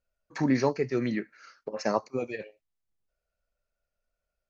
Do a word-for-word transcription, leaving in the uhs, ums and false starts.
tous les gens qui étaient au milieu. Bon, c'est un peu aberrant.